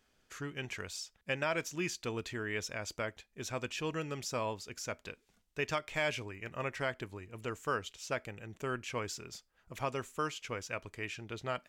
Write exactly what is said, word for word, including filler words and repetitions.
true interests. And not its least deleterious aspect is how the children themselves accept it. They talk casually and unattractively of their first, second, and third choices, of how their first choice application does not